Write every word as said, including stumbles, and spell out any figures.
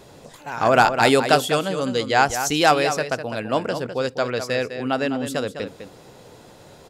Ahora, Ahora hay, hay ocasiones, ocasiones donde ya sí a veces hasta con el nombre se puede establecer una denuncia de